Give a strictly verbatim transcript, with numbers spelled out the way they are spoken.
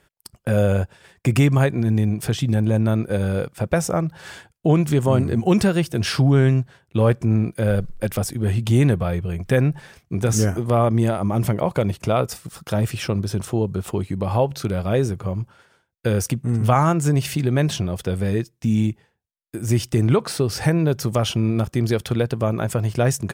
äh, Gegebenheiten in den verschiedenen Ländern äh, verbessern. Und wir wollen mhm. im Unterricht in Schulen Leuten äh, etwas über Hygiene beibringen. Denn, und das ja. war mir am Anfang auch gar nicht klar, jetzt greife ich schon ein bisschen vor, bevor ich überhaupt zu der Reise komme. Äh, es gibt mhm. wahnsinnig viele Menschen auf der Welt, die sich den Luxus, Hände zu waschen, nachdem sie auf Toilette waren, einfach nicht leisten